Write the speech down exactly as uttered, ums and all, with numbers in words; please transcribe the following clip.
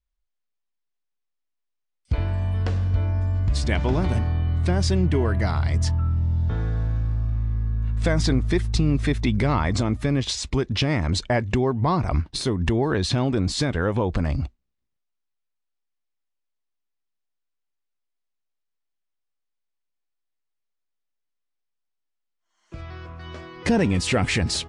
Step eleven. Fasten door guides. Fasten fifteen fifty guides on finished split jambs at door bottom so door is held in center of opening. Cutting instructions.